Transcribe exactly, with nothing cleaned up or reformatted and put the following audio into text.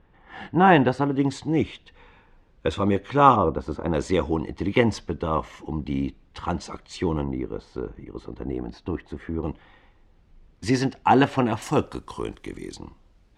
Nein, das allerdings nicht. Es war mir klar, dass es einer sehr hohen Intelligenz bedarf, um die Transaktionen Ihres, äh, Ihres Unternehmens durchzuführen. Sie sind alle von Erfolg gekrönt gewesen.